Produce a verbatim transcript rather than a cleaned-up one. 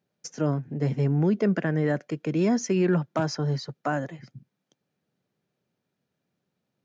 Mostró desde muy temprana edad que quería seguir los pasos de sus padres.